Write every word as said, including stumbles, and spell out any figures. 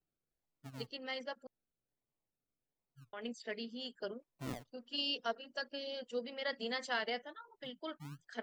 हम्म, लेकिन मैं इस बार मॉर्निंग स्टडी ही करूँ, हम्म, क्योंकि अभी तक जो भी मेरा दिनचर्या था ना वो बिल्कुल हम्म,